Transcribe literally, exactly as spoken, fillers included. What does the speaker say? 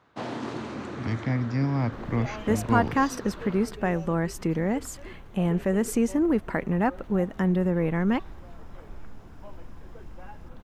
This podcast is produced by Laura Studeris, and for this season we've partnered up with Under the Radar Mag.